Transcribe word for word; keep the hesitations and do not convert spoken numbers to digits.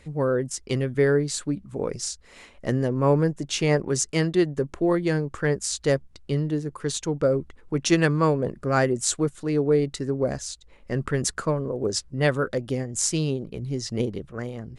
words in a very sweet voice, and the moment the chant was ended, the poor young prince stepped into the crystal boat, which in a moment glided swiftly away to the west, and Prince Conall was never again seen in his native land.